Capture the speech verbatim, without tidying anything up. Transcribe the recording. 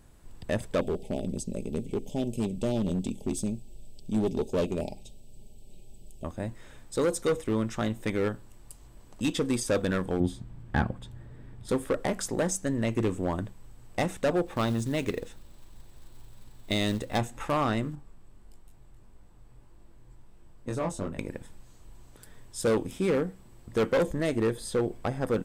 f double prime is negative, you're concave down and decreasing, you would look like that. Okay, so let's go through and try and figure each of these subintervals out. So for x less than negative one, f double prime is negative, and f prime is also negative. So here, they're both negative, so I have a